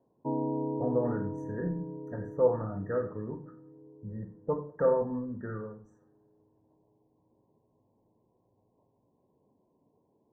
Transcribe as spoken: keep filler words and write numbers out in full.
Pendant le lycée, elle forme un girl group dit Poptown Girls.